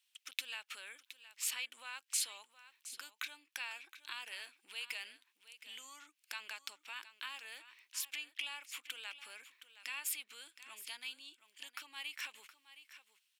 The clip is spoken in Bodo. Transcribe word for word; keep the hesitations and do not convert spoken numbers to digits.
फुथुलाफोर, साइडवाक चक, गोख्रों कार आरो वेगन, लुर, गांगाथफा आरो स्प्रिंकलार फुथुलाफोर गासैबो रंजानायनि रोखोमारि खाबु।